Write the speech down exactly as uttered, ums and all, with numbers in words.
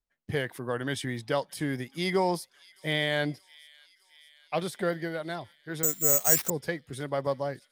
pick for Gardner Minshew. He's dealt to the Eagles, and I'll just go ahead and get it out now. Here's a, the ice cold take presented by Bud Light.